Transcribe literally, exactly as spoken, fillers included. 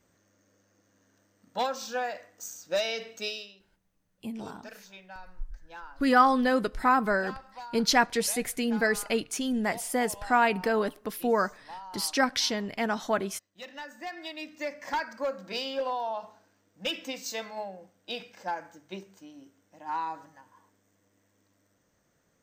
In love. We all know the proverb in chapter sixteen, verse eighteen, that says, "Pride goeth before destruction, and a haughty spirit."